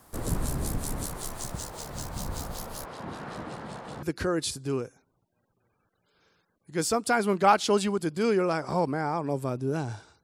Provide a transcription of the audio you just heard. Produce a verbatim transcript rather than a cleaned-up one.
The courage to do it. Because sometimes when God shows you what to do, you're like, oh man, I don't know if I'll do that.